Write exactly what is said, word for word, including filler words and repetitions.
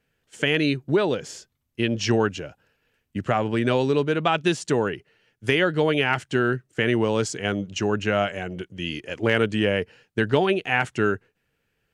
Fannie Willis in Georgia. You probably know a little bit about this story. They are going after Fannie Willis and Georgia and the Atlanta D A. They're going after